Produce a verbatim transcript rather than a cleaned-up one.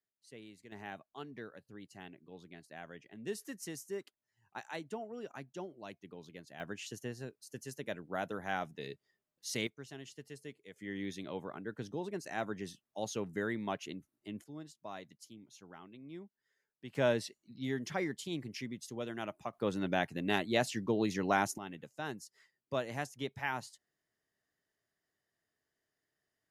say he's going to have under a three ten goals against average. And this statistic, I, I don't really, I don't like the goals against average statistic. statistic. I'd rather have the save percentage statistic if you're using over under, because goals against average is also very much in, influenced by the team surrounding you, because your entire team contributes to whether or not a puck goes in the back of the net. Yes, your goalie's your last line of defense, but it has to get past